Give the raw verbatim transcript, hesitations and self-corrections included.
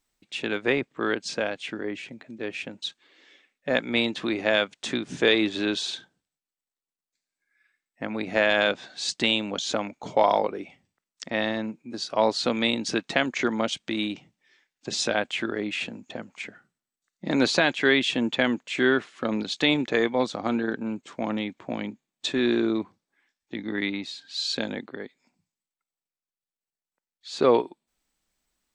reach the vapor at saturation conditions. That means we have two phases and we have steam with some quality. And this also means the temperature must be the saturation temperature. And the saturation temperature from the steam table is one hundred twenty point two degrees centigrade. So